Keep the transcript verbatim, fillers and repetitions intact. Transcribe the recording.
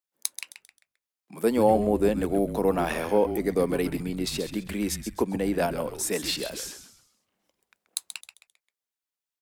Muthenya wa muthe ni gukorwo na heho igithomera ithimi-ini cia degrees ikumi na ithano Celsius.